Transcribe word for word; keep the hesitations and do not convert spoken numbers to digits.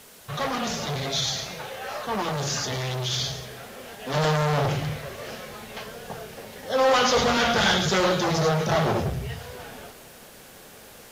Come on the stage. Come on the stage. Uh, you know, once upon a time, certain things were taboo.